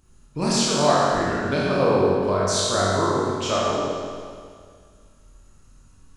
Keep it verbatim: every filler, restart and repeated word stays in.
"Bless your heart, Peter, no," replied Scrapper with a chuckle.